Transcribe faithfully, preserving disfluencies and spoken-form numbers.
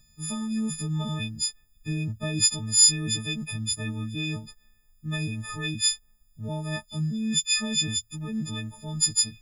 The value of the mines, being based on the series of incomes they will yield, may increase, while their unused treasures dwindle in quantity.